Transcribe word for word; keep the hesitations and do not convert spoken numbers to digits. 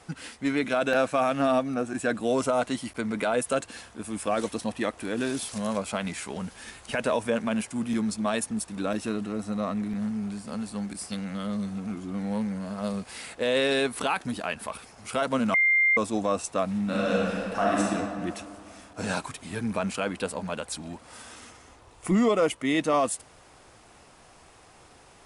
wie wir gerade erfahren haben. Das ist ja großartig, ich bin begeistert. Ich will fragen, ob das noch die aktuelle ist. Ja, wahrscheinlich schon. Ich hatte auch während meines Studiums meistens die gleiche Adresse da angegeben. Das ist alles so ein bisschen... Äh, äh, frag mich einfach. Schreib mal eine oder sowas, dann äh, teile ich dir mit. Ja gut, irgendwann schreibe ich das auch mal dazu. Früher oder später...